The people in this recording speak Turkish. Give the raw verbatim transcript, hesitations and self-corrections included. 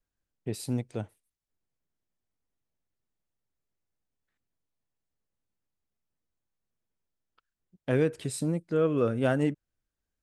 Kesinlikle. Evet, kesinlikle abla. Yani